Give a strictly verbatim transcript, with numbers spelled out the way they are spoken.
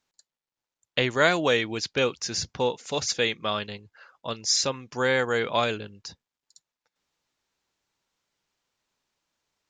A railway was built to support phosphate mining on Sombrero Island.